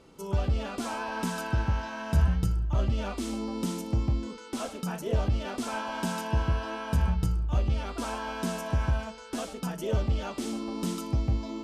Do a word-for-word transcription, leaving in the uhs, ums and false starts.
Oni apa, oni aku, oti pade oni apa, oni apa, oti pade oni aku.